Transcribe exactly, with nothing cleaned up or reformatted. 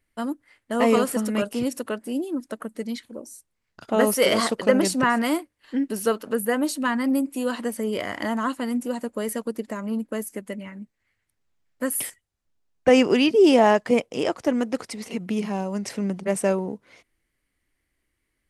فاهمة؟ لو هو ايوه خلاص افتكرتيني فهماكي. افتكرتيني، ما افتكرتنيش خلاص. بس خلاص كده ه- ده شكرا مش جدا. معناه. مم. بالظبط، بس ده مش معناه ان انتي واحدة سيئة، انا عارفة ان انتي واحدة كويسة وكنتي بتعامليني كويس جدا يعني. بس طيب قوليلي، آه، ك- ايه اكتر مادة كنت بتحبيها وانت في المدرسة؟